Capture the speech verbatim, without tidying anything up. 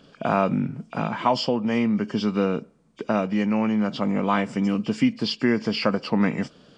um, uh, household name because of the uh, the anointing that's on your life, and you'll defeat the spirit that's trying to torment you.